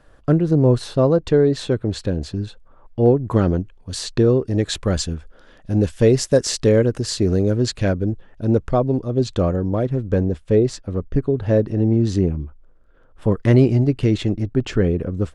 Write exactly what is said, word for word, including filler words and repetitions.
Under the most solitary circumstances, old Grammont was still inexpressive, and the face that stared at the ceiling of his cabin and the problem of his daughter might have been the face of a pickled head in a museum, for any indication it betrayed of the